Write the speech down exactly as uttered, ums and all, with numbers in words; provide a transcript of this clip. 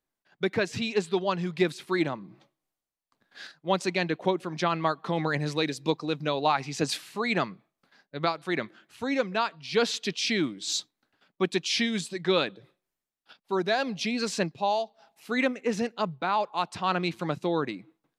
because he is the one who gives freedom. Once again, to quote from John Mark Comer in his latest book, Live No Lies, he says, freedom, about freedom, freedom not just to choose, but to choose the good. For them, Jesus and Paul, freedom isn't about autonomy from authority.